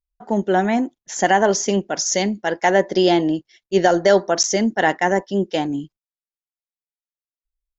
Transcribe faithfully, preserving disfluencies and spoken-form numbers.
complement serà del cinc per cent per cada trienni i del deu per cent per a cada quinquenni.